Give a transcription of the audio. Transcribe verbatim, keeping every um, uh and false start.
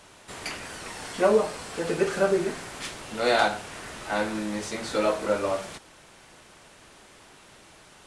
يلا انت البيت خراب ايه؟ No, yeah, I'm missing Solapur a lot.